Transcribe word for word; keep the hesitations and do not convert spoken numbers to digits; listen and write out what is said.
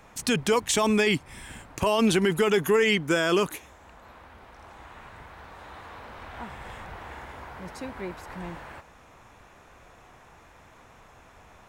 The ducks on the ponds, and we've got a grebe there, look. Oh, there's two grebes coming.